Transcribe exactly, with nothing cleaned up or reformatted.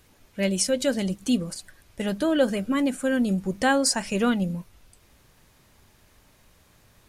Realizó hechos delictivos, pero todos los desmanes fueron imputados a Jerónimo.